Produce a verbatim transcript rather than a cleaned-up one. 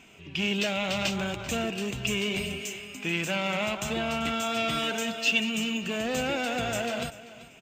गिला न करके तेरा प्यार छिन गया।